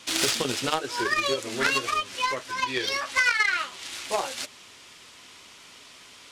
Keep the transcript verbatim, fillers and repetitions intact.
This one is not as good. We do have a little bit of an obstructed view. But